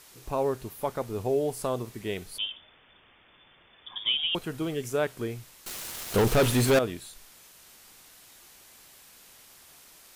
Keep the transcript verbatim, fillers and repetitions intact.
power to fuck up the whole sound of the games. What you're doing exactly. Don't touch these values.